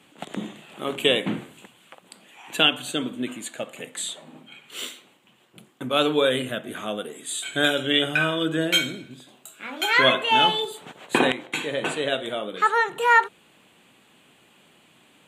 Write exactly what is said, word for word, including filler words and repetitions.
Okay, time for some of Nikki's cupcakes. And by the way, happy holidays. Happy holidays. Happy holidays. What? No? Say, say happy holidays.